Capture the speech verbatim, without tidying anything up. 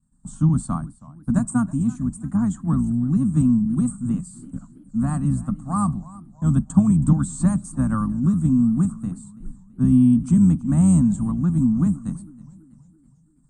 suicide. But that's not the issue. It's the guys who are living with this. Yeah. That is the problem. You know, the Tony Dorsetts that are living with this. The Jim McMahons who are living with this.